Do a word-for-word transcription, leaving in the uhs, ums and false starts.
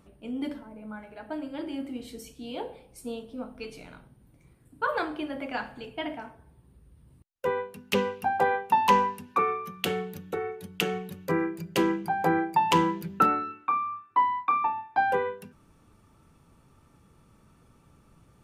എന്ത് കാര്യമാണെങ്കിലും. അപ്പം നിങ്ങൾ ദൈവത്തിൽ വിശ്വസിക്കുകയും സ്നേഹിക്കുകയും ഒക്കെ ചെയ്യണം. അപ്പം നമുക്ക് ഇന്നത്തെ ക്രാഫ്റ്റിലേക്ക് കിടക്കാം.